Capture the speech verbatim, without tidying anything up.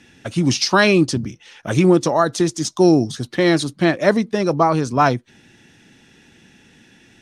Like he was trained to be. Like he went to artistic schools. His parents was parents. Everything about his life